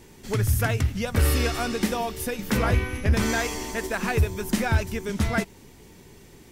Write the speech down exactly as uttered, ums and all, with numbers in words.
What a sight. You ever see an underdog take flight in the night at the height of his God-given plight?